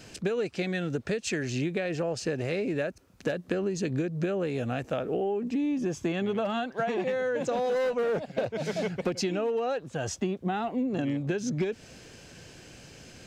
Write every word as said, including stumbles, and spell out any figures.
Billy came into the pictures, you guys all said, hey, that, that Billy's a good Billy. And I thought, oh, geez, it's the end of the hunt right here. It's all over. But you know what? It's a steep mountain, and yeah. This is good.